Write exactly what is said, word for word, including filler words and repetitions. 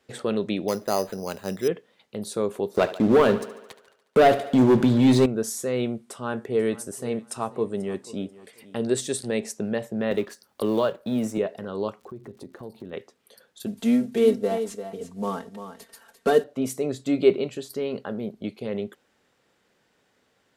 next one will be one thousand one hundred, and so forth like you want. But you will be using the same time periods, the same type of annuity, and this just makes the mathematics a lot easier and a lot quicker to calculate. So do bear that in mind. But these things do get interesting. I mean, you can